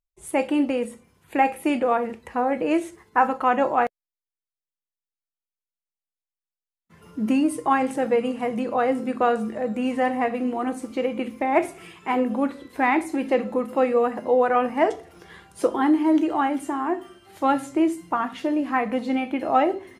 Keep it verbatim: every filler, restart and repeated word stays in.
Second is flaxseed oil. Third is avocado oil. These oils are very healthy oils because uh, these are having monosaturated fats and good fats which are good for your overall health. So unhealthy oils are, first is partially hydrogenated oil.